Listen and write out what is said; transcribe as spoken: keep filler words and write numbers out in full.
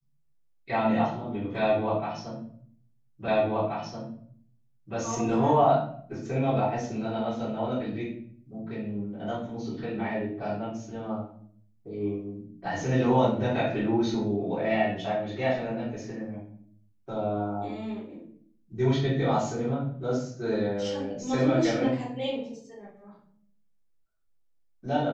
يعني افلام بيبقى فيها اجواء احسن، بقى اجواء احسن. بس اه اللي فعلا. هو السينما بحس ان انا مثلا لو انا في البيت ممكن انام في نص الفيلم عادي بتاع، انام في السينما إيه، بحس ان اللي هو دافع فلوس و- وقاعد مش عارف مش جاي عشان انام في السينما يعني. ف امم. دي مشكلتي مع السينما، بلس آه، عشان ما السينما اظنش كمان. انك هتنام في السينما. لا لا